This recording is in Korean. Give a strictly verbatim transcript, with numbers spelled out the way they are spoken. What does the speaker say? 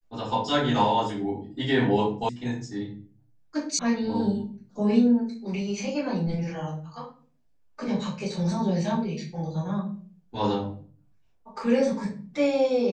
맞아, 갑자기 나와가지고 이게 뭐, 뭐 있긴 했지. 그치? 어, 아니, 거인 우리 세 개만 있는 줄 알았다가 그냥 밖에 정상적인 사람들이 있었던 거잖아. 맞아. 그래서 그때